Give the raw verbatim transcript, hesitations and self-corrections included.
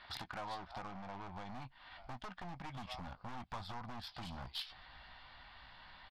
после кровавой Второй мировой войны не только неприлично, но и позорно и стыдно.